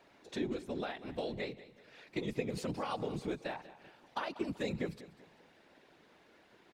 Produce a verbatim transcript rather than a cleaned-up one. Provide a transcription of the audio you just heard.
Two was the Latin Vulgate. Can you think of some problems with that? I can think of